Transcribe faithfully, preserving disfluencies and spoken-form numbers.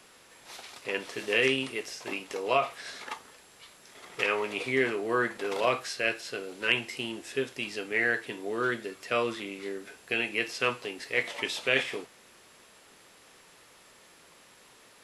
and today it's the Deluxe. Now when you hear the word Deluxe, that's a nineteen fifties American word that tells you you're going to get something extra special.